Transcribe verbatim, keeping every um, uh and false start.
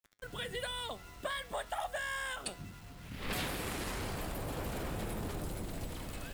Le président! Pas le bouton vert!